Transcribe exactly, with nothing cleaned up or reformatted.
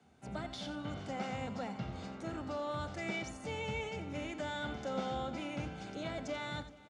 Бачу тебе, турботи всі віддам тобі, я дякую.